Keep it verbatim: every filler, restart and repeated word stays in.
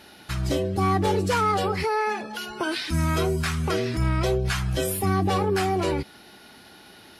Kita berjauhan, tahan, tahan, sabar menahan.